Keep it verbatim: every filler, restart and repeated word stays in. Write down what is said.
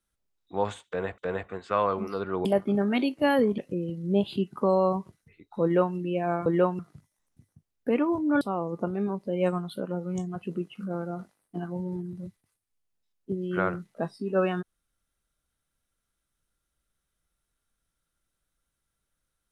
¿Vos tenés, tenés pensado algún otro lugar? Latinoamérica, dir- eh, México, Colombia, Colombia, Perú no lo he pensado. También me gustaría conocer las ruinas de Machu Picchu, la verdad, en algún momento. Y Claro. Brasil, obviamente.